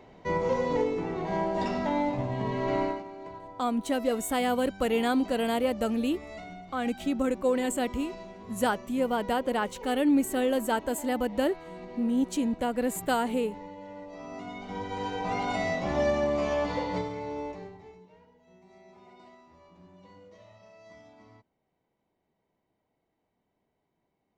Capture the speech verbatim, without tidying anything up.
आमच्या व्यवसायावर परिणाम करणाऱ्या दंगली आणखी भडकवण्यासाठी जातीयवादात राजकारण मिसळलं जात असल्याबद्दल मी चिंताग्रस्त आहे.